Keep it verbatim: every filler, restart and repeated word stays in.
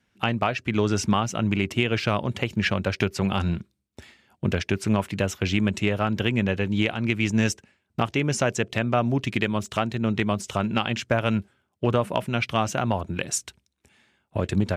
ein beispielloses Maß an militärischer und technischer Unterstützung an. Unterstützung, auf die das Regime in Teheran dringender denn je angewiesen ist, nachdem es seit September mutige Demonstrantinnen und Demonstranten einsperren oder auf offener Straße ermorden lässt. Heute Mittag